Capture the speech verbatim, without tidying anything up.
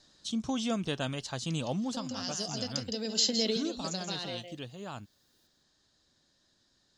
심포지엄 대담에 자신이 업무상 나갔으면 그 방향에서 얘기를 해야 한다.